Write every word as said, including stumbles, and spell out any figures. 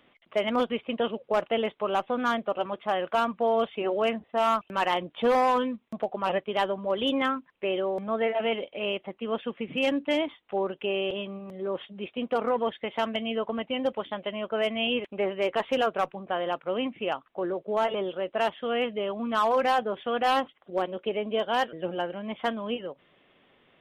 Tenemos distintos cuarteles por la zona, en Torremocha del Campo, Sigüenza, Maranchón, un poco más retirado Molina, pero no debe haber eh, efectivos suficientes porque en los distintos robos que se han venido cometiendo pues se han tenido que venir desde casi la otra punta de la provincia, con lo cual el retraso es de una hora, dos horas, cuando quieren llegar los ladrones han huido.